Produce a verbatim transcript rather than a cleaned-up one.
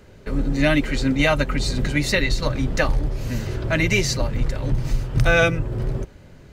The only criticism, the other criticism, because we've said it's slightly dull, mm. and it is slightly dull. Um,